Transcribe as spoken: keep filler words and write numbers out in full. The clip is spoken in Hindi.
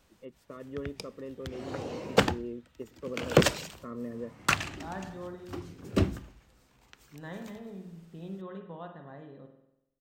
एक सात जोड़ी कपड़े तो ले कि किसको बता सामने आ जाए। सात जोड़ी नहीं नहीं तीन जोड़ी बहुत है भाई।